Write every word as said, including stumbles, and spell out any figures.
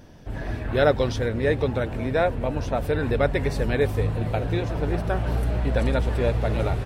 Y ahora con serenidad y con tranquilidad vamos a hacer el debate que se merece el Partido Socialista y también la sociedad española.